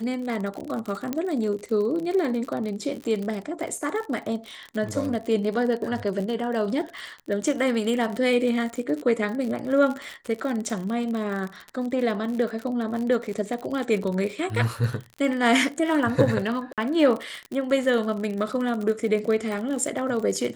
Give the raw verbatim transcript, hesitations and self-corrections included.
Nên là nó cũng còn khó khăn rất là nhiều thứ, nhất là liên quan đến chuyện tiền bạc các tại startup mà em. Nói chung Vâng. là tiền thì bao giờ cũng là cái vấn đề đau đầu nhất. Giống trước đây mình đi làm thuê đi ha, thì cứ cuối tháng mình lãnh lương, thế còn chẳng may mà công ty làm ăn được hay không làm ăn được thì thật ra cũng là tiền của người khác á. Nên là cái lo lắng của mình nó không quá nhiều, nhưng bây giờ mà mình mà không làm được thì đến cuối tháng là sẽ đau đầu về chuyện